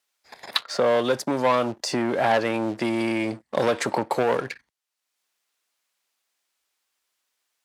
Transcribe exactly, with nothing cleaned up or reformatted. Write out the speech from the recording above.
So let's move on to adding the electrical cord.